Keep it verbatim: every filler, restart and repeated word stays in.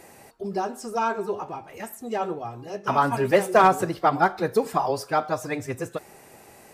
Um dann zu sagen, so, aber am ersten Januar, ne? Aber an Silvester hast du dich beim Raclette so verausgabt, dass du denkst, jetzt ist doch